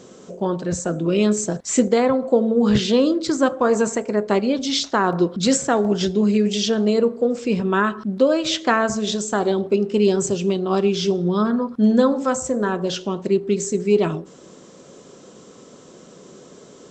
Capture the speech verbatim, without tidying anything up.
contra essa doença se deram como urgentes após a Secretaria de Estado de Saúde do Rio de Janeiro confirmar dois casos de sarampo em crianças menores de um ano não vacinadas com a tríplice viral.